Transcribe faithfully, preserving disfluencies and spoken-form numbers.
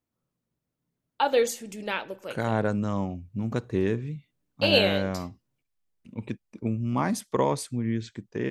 others who do not look like them. Cara, não, nunca teve. É, And o que, o mais próximo disso que teve